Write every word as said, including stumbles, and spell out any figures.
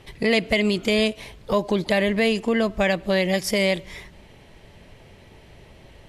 Le permite ocultar el vehículo para poder acceder